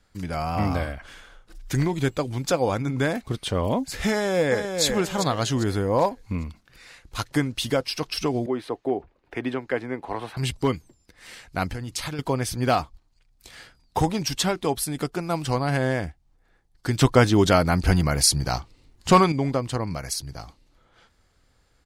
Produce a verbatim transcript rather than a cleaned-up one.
입니다. 네. 등록이 됐다고 문자가 왔는데 그렇죠. 새 칩을 사러 나가시고 계세요. 음. 밖은 비가 추적추적 오고 있었고 대리점까지는 걸어서 삼십 분. 남편이 차를 꺼냈습니다. 거긴 주차할 데 없으니까 끝나면 전화해. 근처까지 오자 남편이 말했습니다. 저는 농담처럼 말했습니다.